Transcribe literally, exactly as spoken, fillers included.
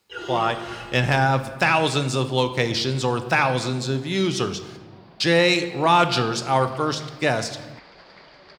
and have thousands of locations or thousands of users. Jay Rogers, our first guest.